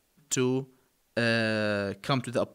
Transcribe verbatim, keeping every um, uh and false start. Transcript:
to uh, come to the